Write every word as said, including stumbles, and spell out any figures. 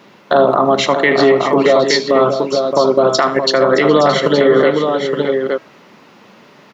আমার শখের যে ফুল গাছ বা ফল গাছ, আমের চারা, এগুলো আসলে এগুলো আসলে